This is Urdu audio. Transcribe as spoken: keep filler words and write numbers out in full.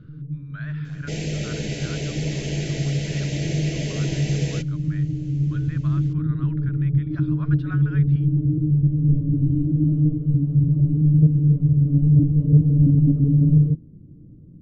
میں حیرت زدہ رہ گیا جب سوچ نے انیس سو بانوے کے ورلڈ کپ میں بلے باز کو رن آؤٹ کرنے کے لیے ہوا میں چھلانگ لگائی تھی.